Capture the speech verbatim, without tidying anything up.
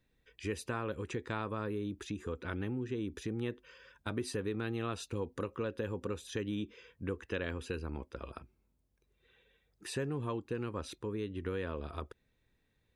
že stále očekává její příchod a nemůže ji přimět, aby se vymanila z toho prokletého prostředí, do kterého se zamotala. Ksenu Hautenova zpověď dojala a